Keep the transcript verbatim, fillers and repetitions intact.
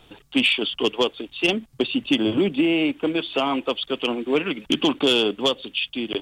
тысяча сто двадцать семь посетили людей, коммерсантов, с которыми говорили, и только двадцать четыре